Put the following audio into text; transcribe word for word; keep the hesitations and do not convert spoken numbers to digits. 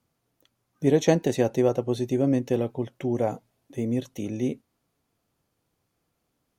Di recente si è attivata positivamente la coltura dei mirtilli